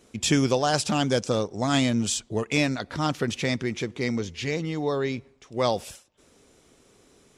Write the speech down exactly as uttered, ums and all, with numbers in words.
to the last time that the Lions were in a conference championship game was January twelfth,